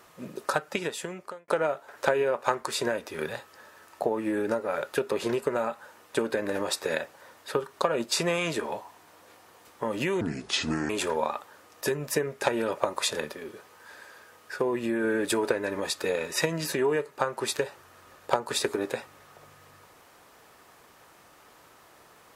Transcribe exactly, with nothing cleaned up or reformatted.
買ってきた瞬間からタイヤがパンクしないというね、こういうなんかちょっと皮肉な状態になりまして、それからいちねん以上、優にいちねん以上は全然タイヤがパンクしないという、そういう状態になりまして、先日ようやくパンクしてパンクしてくれて、